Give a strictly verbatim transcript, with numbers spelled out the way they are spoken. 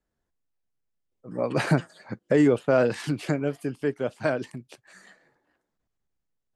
أيوه فعلًا نفس الفكرة فعلًا.